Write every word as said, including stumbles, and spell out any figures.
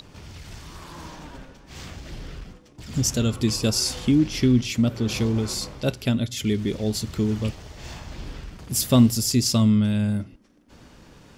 Instead of these just huge, huge metal shoulders. That can actually be also cool, but it's fun to see some uh,